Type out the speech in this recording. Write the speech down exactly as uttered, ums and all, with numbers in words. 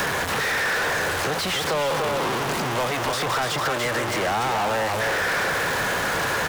Totiž to mnohí poslucháči to nevedia, ale